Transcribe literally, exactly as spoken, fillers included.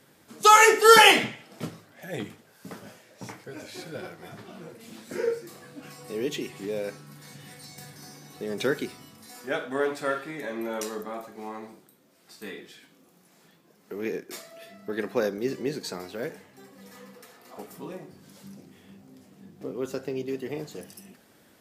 thirty-three! Hey. Scared the shit out of me. Hey Richie, yeah. You're in Turkey. Yep, we're in Turkey and uh, we're about to go on stage. We, we're going to play music, music songs, right? Hopefully. What's that thing you do with your hands there?